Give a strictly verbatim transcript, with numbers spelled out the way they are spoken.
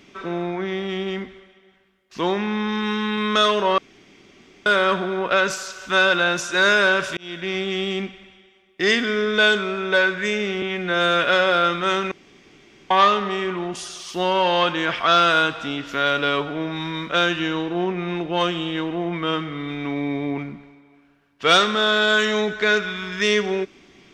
قويم ثم رآه أسفل سافلين إلا الذين آمنوا وعملوا الصالحات فلهم أجر غير ممنون فما يكذبك